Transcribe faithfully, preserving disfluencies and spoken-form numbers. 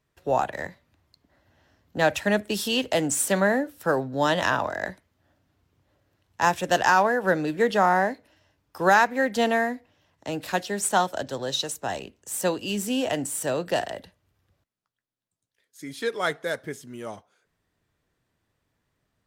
water. Now turn up the heat and simmer for one hour. After that hour, remove your jar, grab your dinner, and cut yourself a delicious bite. So easy and so good. See, shit like that pisses me off.